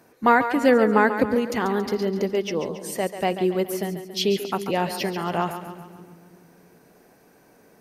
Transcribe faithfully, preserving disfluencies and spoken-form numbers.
Mark is a remarkably talented individual, said Peggy Whitson, chief of the astronaut office.